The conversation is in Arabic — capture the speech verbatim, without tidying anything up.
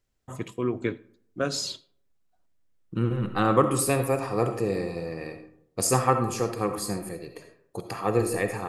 يدخلوا كده بس. مم. انا برضو السنه اللي فاتت حضرت، بس انا حضرت مشروع التخرج السنه اللي فاتت. كنت حاضر ساعتها